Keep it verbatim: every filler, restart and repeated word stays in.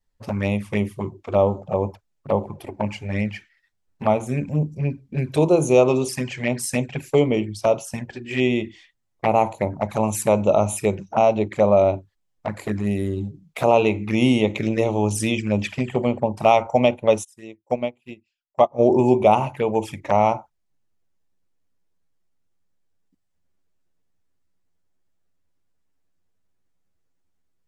também foi, foi para outro, para outro continente. Mas em, em, em todas elas o sentimento sempre foi o mesmo, sabe? Sempre de, caraca, aquela ansiedade, ansiedade, aquela, aquele, aquela alegria, aquele nervosismo, né? De quem que eu vou encontrar, como é que vai ser, como é que, qual- o lugar que eu vou ficar.